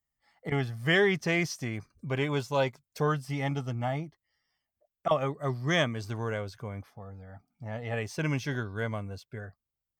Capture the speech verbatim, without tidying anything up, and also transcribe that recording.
It was very tasty, but it was, like, towards the end of the night. Oh, a a rim is the word I was going for there. Yeah, it had a cinnamon sugar rim on this beer.